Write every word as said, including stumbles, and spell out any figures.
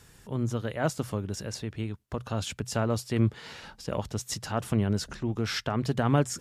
Unsere erste Folge des S W P-Podcasts Spezial, aus dem aus der auch das Zitat von Janis Kluge stammte. Damals